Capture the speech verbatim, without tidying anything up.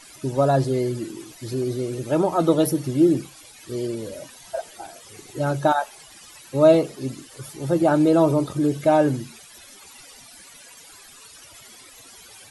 Donc voilà, j'ai j'ai j'ai vraiment adoré cette ville. Et il y a un cas, ouais, et en fait, il y a un mélange entre le calme